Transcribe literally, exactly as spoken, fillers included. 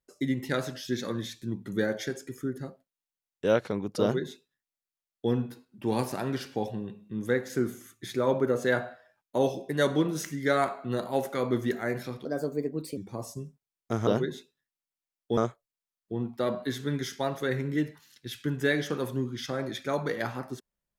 identitär hast du dich auch nicht genug gewertschätzt gefühlt hat, Ja, kann gut sein. glaube ich. Und du hast angesprochen, 'n Wechsel f ich glaube, dass er auch in der Bundesliga 'ne Aufgabe wie Eintracht Oder so würde gut ziehen. passen, Aha. glaube ich. Und Ah. und da ich bin gespannt, wo er hingeht. Ich bin sehr gespannt auf Nuri Sahin. Ich glaube, er hat es